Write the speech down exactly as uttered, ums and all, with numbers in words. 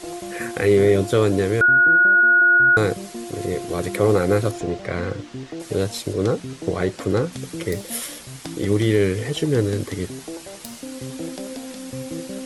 아니, 왜 여쭤봤냐면, 뭐 아직 결혼 안 하셨으니까 여자친구나 뭐 와이프나 이렇게 요리를 해주면은 되게